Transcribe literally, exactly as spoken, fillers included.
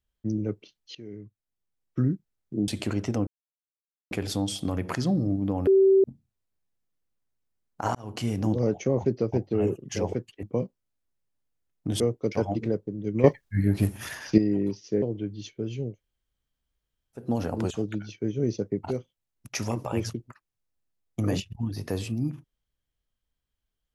Il l'applique euh, plus. Ou... Sécurité dans quel sens? Dans les prisons ou dans les... Ah, ok, non. Ouais, tu vois, en fait, en fait, euh, bah, en fait pas. Tu vois, quand tu appliques la peine de mort, okay, okay. c'est c'est une sorte de dissuasion. En fait, non, j'ai l'impression. Une sorte de dissuasion et ça fait peur. Tu vois, par exemple, imaginons aux États-Unis,